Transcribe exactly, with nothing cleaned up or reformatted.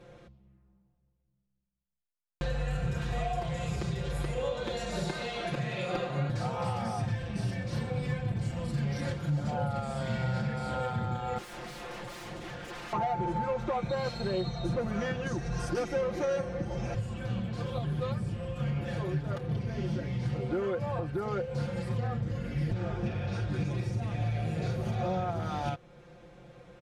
If you don't start fast today, it's gonna be me and you. You understand what I'm saying? Let's do it. Let's do it. Uh,